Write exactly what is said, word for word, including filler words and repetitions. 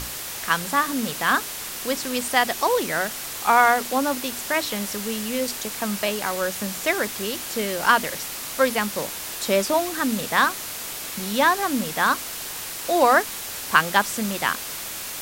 감사합니다, which we said earlier, are one of the expressions we use to convey our sincerity to others. For example, 죄송합니다, 미안합니다, or 반갑습니다.